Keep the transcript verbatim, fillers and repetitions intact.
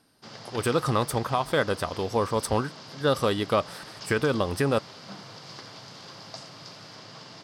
我觉得可能从 Cloudflare 的角度，或者说从任何一个绝对冷静的